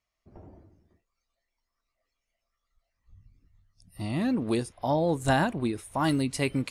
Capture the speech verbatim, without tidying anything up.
And with all that, we have finally taken